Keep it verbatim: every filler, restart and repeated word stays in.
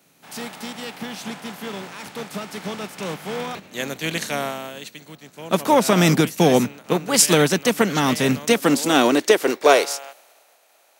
Of course I'm in good form, but Whistler is a different mountain, different snow and a different place.